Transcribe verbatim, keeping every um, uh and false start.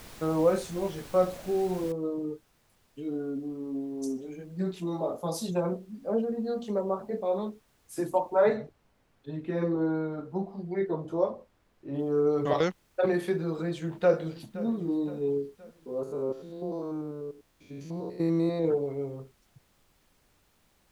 Euh, ouais, sinon, j'ai pas trop euh, de, de jeux vidéo qui m'ont marqué. Enfin, si, j'ai un, un jeu vidéo qui m'a marqué, pardon, c'est Fortnite. J'ai quand même euh, beaucoup joué comme toi. Et euh, par Ouais. contre, j'ai jamais fait de résultats de fou. Mais euh, voilà, ça m'a toujours, euh, j'ai toujours aimé. euh,